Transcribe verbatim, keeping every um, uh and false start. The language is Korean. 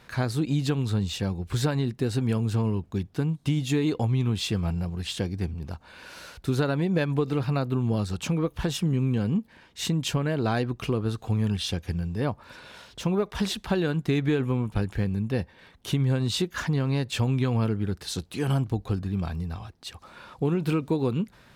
가수 이정선 씨하고 부산 일대에서 명성을 얻고 있던 디제이 어민호 씨의 만남으로 시작이 됩니다. 두 사람이 멤버들 하나둘 모아서 천구백팔십육 년 신촌의 라이브 클럽에서 공연을 시작했는데요. 천구백팔십팔 년 데뷔 앨범을 발표했는데 김현식, 한영애, 정경화를 비롯해서 뛰어난 보컬들이 많이 나왔죠. 오늘 들을 곡은